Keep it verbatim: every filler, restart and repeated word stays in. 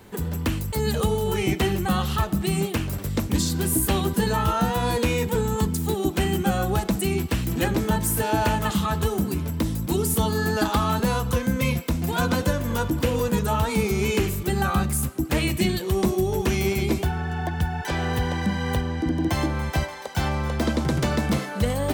القوة بالمحبة مش بالصوت العالي، باللطف وبالمودة. لما بسامح عدوي بوصل لأعلى قمة، وأبدا ما بكون ضعيف، بالعكس هيدي القوة.